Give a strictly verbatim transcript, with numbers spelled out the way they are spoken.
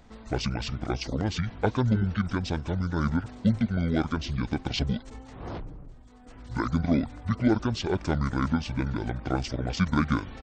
Masing-masing transformasi akan memungkinkan sang Kamen Rider untuk mengeluarkan senjata tersebut. Dragon Road dikeluarkan saat Kamen Rider sedang dalam transformasi Dragon.